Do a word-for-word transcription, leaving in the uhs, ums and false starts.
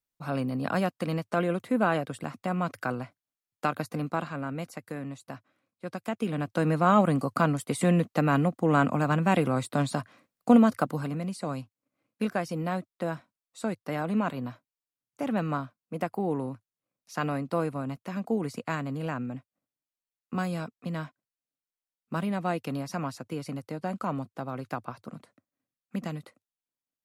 rauhallinen ja ajattelin, että oli ollut hyvä ajatus lähteä matkalle. Tarkastelin parhaillaan metsäköynnöstä, jota kätilönä toimiva aurinko kannusti synnyttämään nupullaan olevan väriloistonsa, kun matkapuhelimeni soi. Vilkaisin näyttöä, soittaja oli Marina. Terve maa, mitä kuuluu? Sanoin toivoin, että hän kuulisi ääneni lämmön. Maija, minä... Marina vaikeni ja samassa tiesin, että jotain kammottavaa oli tapahtunut. Mitä nyt?